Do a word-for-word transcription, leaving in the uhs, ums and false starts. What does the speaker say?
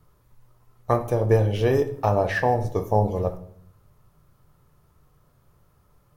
Unterberger a la chance de vendre la